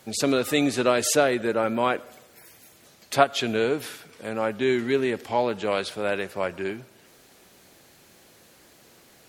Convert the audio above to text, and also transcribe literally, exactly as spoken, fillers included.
And some of the things that I say that I might touch a nerve, and I do really apologise for that if I do.